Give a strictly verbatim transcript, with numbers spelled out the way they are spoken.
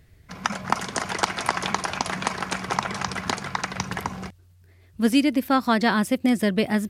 वज़ीर दिफा ख्वाजा आसिफ ने ज़रबे अज़्म